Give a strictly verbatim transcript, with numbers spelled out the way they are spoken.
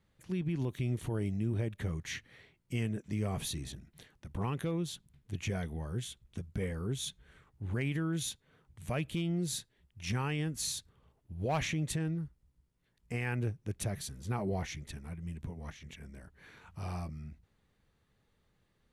be looking for a new head coach in the offseason. The Broncos, the Jaguars, the Bears, Raiders, Vikings, Giants, Washington, and the Texans. Not Washington. I didn't mean to put Washington in there. Um,